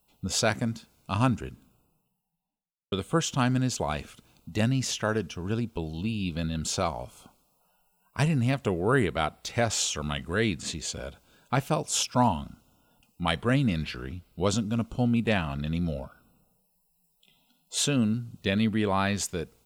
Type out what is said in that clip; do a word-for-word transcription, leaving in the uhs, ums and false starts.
The second, a hundred. For the first time in his life, Denny started to really believe in himself. I didn't have to worry about tests or my grades, he said. I felt strong. My brain injury wasn't going to pull me down anymore. Soon, Denny realized that